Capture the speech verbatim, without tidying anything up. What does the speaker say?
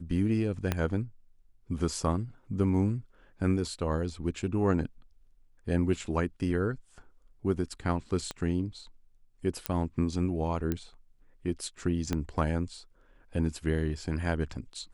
beauty of the heaven, the sun, the moon, and the stars which adorn it, and which light the earth with its countless streams, its fountains and waters, its trees and plants, and its various inhabitants.